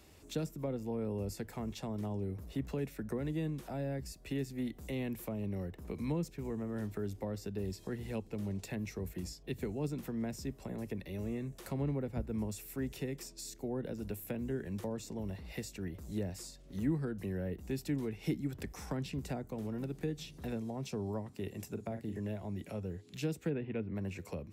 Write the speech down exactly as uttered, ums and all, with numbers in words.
Just about as loyal as Hakan Çalhanoğlu. He played for Groningen, Ajax, P S V, and Feyenoord, but most people remember him for his Barca days, where he helped them win ten trophies. If it wasn't for Messi playing like an alien, Koeman would have had the most free kicks scored as a defender in Barcelona history. Yes, you heard me right. This dude would hit you with the crunching tackle on one end of the pitch, and then launch a rocket into the back of your net on the other. Just pray that he doesn't manage your club.